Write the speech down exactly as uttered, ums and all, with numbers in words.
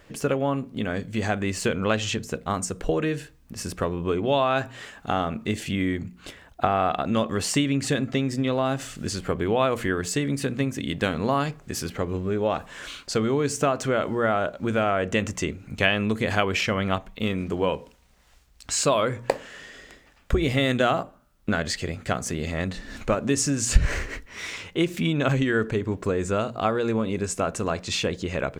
That I want, you know, if you have these certain relationships that aren't supportive, this is probably why. Um, if you are not receiving certain things in your life, this is probably why. Or if you're receiving certain things that you don't like, this is probably why. So we always start to our, our, with our identity, okay, and look at how we're showing up in the world. So put your hand up. No, just kidding. Can't see your hand. But this is, if you know you're a people pleaser, I really want you to start to like just shake your head up.